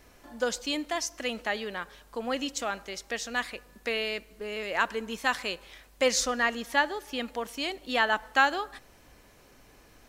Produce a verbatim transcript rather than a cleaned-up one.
doscientos treinta y uno, como he dicho antes, personaje, pe, pe, aprendizaje personalizado cien por cien y adaptado